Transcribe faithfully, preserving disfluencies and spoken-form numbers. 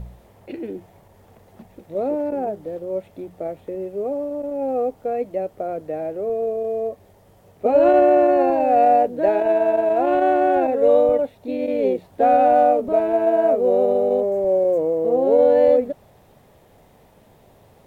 Дорожки по широкой, да по дорожке, по дорожке столбовой.